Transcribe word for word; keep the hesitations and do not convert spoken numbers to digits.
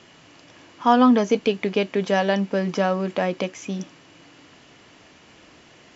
how long does it take to get to Jalan Pelajau by taxi